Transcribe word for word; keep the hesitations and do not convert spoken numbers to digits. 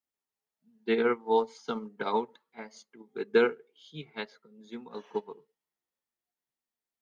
There was some doubt as to whether he has consumed alcohol.